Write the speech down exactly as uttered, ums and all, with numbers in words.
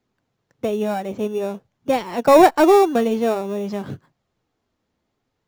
that year ah that same year then I got went I go Malaysia Malaysia